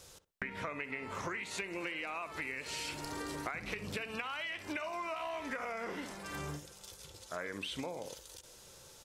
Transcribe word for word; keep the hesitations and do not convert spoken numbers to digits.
Becoming increasingly obvious. I can deny it no longer. I am small.